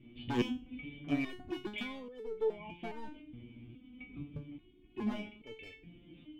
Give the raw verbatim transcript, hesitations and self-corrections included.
Alright, did the power ever go off on us? Okay.